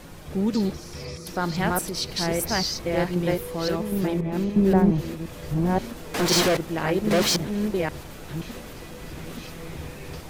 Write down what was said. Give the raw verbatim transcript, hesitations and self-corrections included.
Gut und Barmherzigkeit werden mir folgen mein Leben lang. Und ich werde bleiben in der